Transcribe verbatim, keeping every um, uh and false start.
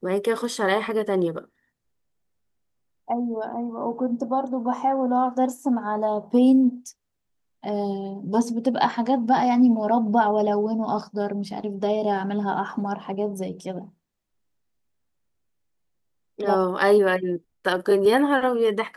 وبعد كده اخش على اي حاجة تانية بقى. ايوه ايوه، وكنت برضو بحاول اقعد ارسم على بينت. آه بس بتبقى حاجات بقى يعني مربع والونه اخضر، مش عارف دايرة اعملها احمر، حاجات زي كده. لا. اه ايوه ايوه. طب كان يا نهار ابيض، ده